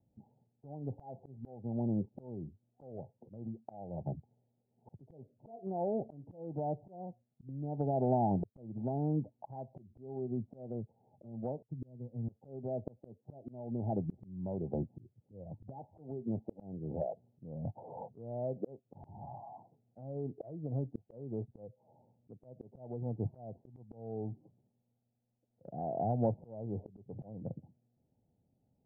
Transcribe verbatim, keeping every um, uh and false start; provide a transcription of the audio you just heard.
going to five Super Bowls and winning three, four, maybe all of them. Because Chet Noll and Terry Bradshaw never got along. They learned how to deal with each other and work together, and as Terry Bradshaw said, Chet Noll knew how to just motivate you. Yeah. That's the weakness that Landry had. Yeah. Yeah. It, I, I even hate to say this, but the fact that Cowboys went to five Super Bowls, I, I almost feel like it's a disappointment.